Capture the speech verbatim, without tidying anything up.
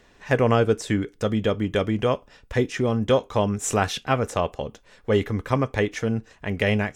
head on over to www.patreon.com slash avatarpod, where you can become a patron and gain access